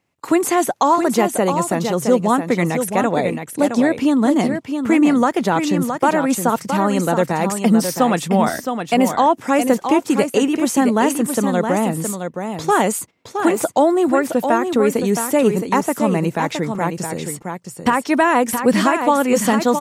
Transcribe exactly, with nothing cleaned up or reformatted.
Quince has all Quince the jet-setting essentials you'll want for your next getaway, next like getaway. European linen, like European premium linen, luggage options, luggage buttery options, soft Italian leather bags, and, and so much more. And, so much and more. It's all priced at fifty to eighty percent less than similar brands. brands. Plus, Plus, Quince only Quince works with only factories works that use safe and ethical manufacturing, manufacturing practices. practices. Pack your bags Pack with high-quality essentials